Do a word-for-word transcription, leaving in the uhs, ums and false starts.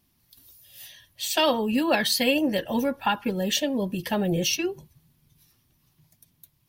So you are saying that overpopulation will become an issue?